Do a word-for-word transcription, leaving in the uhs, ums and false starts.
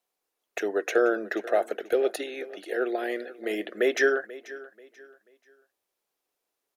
To return to profitability, the airline made major